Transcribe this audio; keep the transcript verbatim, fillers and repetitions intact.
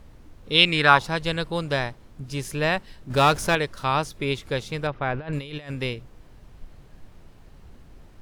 एह् निराशाजनक होंदा ऐ जिसलै गाह्क साढ़े खास पेशकशें दा फायदा नेईं लैंदे।